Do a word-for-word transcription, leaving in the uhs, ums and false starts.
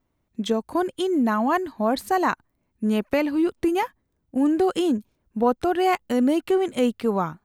ᱡᱚᱠᱷᱚᱱ ᱤᱧ ᱱᱟᱣᱟᱱ ᱦᱚᱲ ᱥᱟᱞᱟᱜ ᱧᱮᱯᱮᱞ ᱦᱩᱭᱩᱜ ᱛᱤᱧᱟᱹ ᱩᱱᱫᱚ ᱤᱧ ᱵᱚᱛᱚᱨ ᱨᱮᱭᱟᱜ ᱟᱹᱱᱟᱹᱭᱠᱟᱹᱣᱤᱧ ᱟᱹᱭᱠᱟᱹᱣᱟ ᱾